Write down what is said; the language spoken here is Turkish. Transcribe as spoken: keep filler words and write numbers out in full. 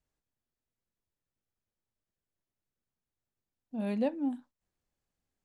Öyle mi?